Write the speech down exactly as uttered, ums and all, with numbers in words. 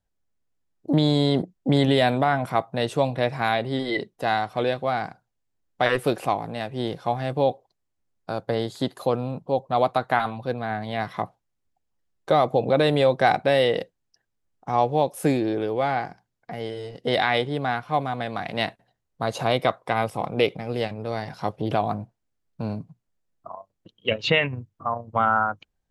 มีมีเรียนบ้างครับในช่วงท้ายๆที่จะเขาเรียกว่าไปฝึกสอนเนี่ยพี่เขาให้พวกเอ่อไปคิดค้นพวกนวัตกรรมขึ้นมาเนี่ยครับก็ผมก็ได้มีโอกาสได้เอาพวกสื่อหรือว่าไอ เอ ไอ ที่มาเข้ามาใหม่ๆเนี่ยมาใช้กับการสอนเด็กนักเรียนด้วยครับพี่ดอนอืมอย่างเช่นเอามา